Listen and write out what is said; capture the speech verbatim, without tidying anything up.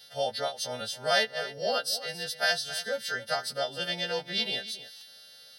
Paul drops on us right at once in this passage of Scripture. He talks about living in obedience.